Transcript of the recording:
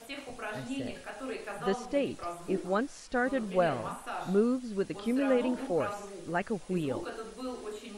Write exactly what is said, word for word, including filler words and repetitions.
The state, if once started well, moves with accumulating force, like a wheel.